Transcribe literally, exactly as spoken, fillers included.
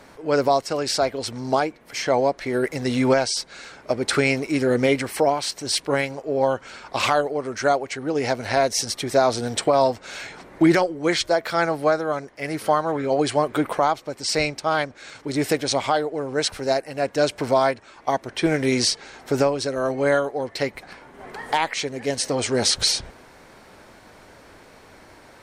where the volatility cycles might show up here in the U S uh, between either a major frost this spring or a higher order drought, which we really haven't had since two thousand twelve. We don't wish that kind of weather on any farmer. We always want good crops, but at the same time, we do think there's a higher order risk for that, and that does provide opportunities for those that are aware or take action against those risks.